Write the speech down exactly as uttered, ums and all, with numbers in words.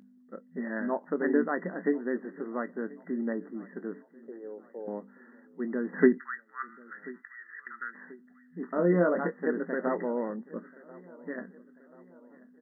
But yeah, not for the... And like, I think there's a sort of like the demakey sort of feel for Windows three point one. Oh yeah, like Episode Outlaw and stuff. Yeah.